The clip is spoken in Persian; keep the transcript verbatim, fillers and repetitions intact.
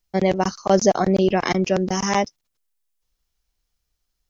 و خاضعانهای را انجام دهد.